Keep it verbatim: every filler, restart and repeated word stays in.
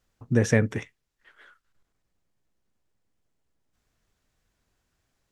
decente.